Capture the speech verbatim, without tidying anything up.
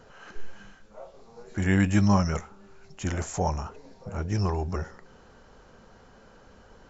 переведи номер телефона один рубль